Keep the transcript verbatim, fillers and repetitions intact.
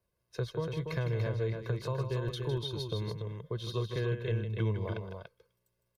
Saskatchewan County has a consolidated school system which is located in Dunlap.